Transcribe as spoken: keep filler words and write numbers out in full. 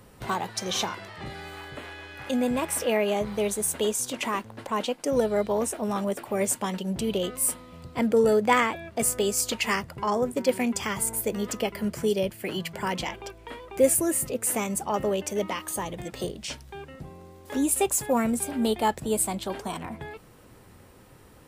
product to the shop. In the next area, there's a space to track project deliverables along with corresponding due dates, and below that, a space to track all of the different tasks that need to get completed for each project. This list extends all the way to the back side of the page. These six forms make up the Essential Planner.